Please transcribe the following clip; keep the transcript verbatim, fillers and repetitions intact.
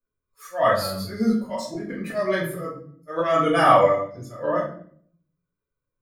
Christ, um, this is quite. We've been travelling for around an hour. Is that right?